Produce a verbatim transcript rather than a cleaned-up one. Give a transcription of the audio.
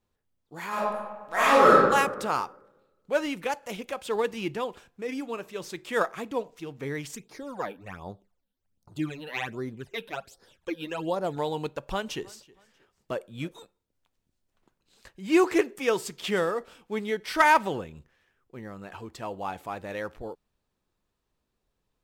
Router. Laptop. Whether you've got the hiccups or whether you don't, maybe you want to feel secure. I don't feel very secure right now doing an ad read with hiccups, but you know what? I'm rolling with the punches. But you, you can feel secure when you're traveling, when you're on that hotel Wi-Fi, that airport